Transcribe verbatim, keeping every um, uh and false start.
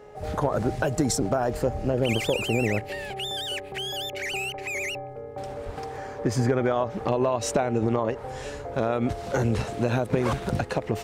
Quite a, a decent bag for November foxing anyway. This is going to be our, our last stand of the night, um, and there have been a couple of